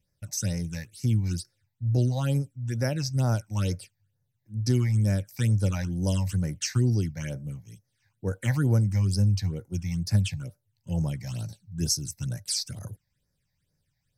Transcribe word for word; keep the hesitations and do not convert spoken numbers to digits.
saying that he was blind. That is not like doing that thing that I love from a truly bad movie where everyone goes into it with the intention of, oh my God, this is the next Star Wars.